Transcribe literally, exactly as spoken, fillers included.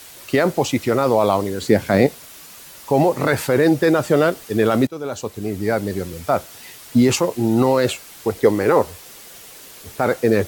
que han posicionado a la Universidad de Jaén como referente nacional en el ámbito de la sostenibilidad medioambiental. Y eso no es cuestión menor. Estar en el